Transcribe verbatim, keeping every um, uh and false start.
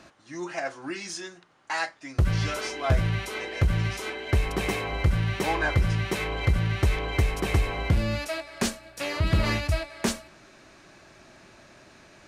You have Reason acting just like an M P C. Bon appetit.